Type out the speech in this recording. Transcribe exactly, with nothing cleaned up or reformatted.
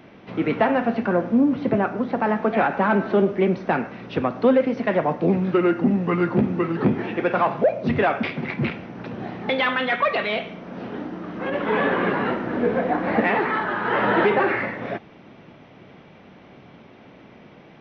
I vent'anni facevano un se per la usa per la coce a Tamson Flimstan. Se ma tu le fisi che abbiamo tumbele cumbele cumbele cumbele. E per la si che la. E la mangia cosa ve? Eh? I vent'anni